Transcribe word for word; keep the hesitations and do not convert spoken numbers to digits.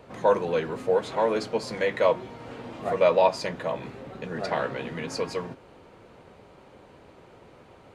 part of the labor force. How are they supposed to make up right. for that lost income in retirement? Right. I mean, so it's a